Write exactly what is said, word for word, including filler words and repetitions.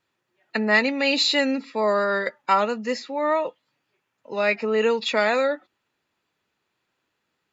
an animation for Out of This World, like a little trailer.